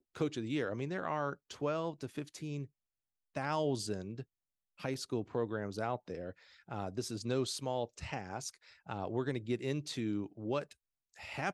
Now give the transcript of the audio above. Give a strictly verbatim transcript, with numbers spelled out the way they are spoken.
coach of the year. I mean, there are twelve to fifteen thousand high school programs out there. Uh, this is no small task. Uh, we're going to get into what happened